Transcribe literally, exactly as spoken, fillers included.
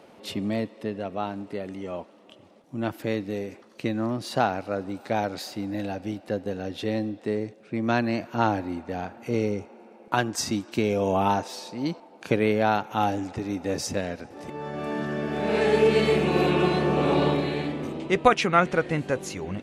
ci mette davanti agli occhi. Una fede che non sa radicarsi nella vita della gente, rimane arida e, anziché oasi, crea altri deserti. E poi c'è un'altra tentazione,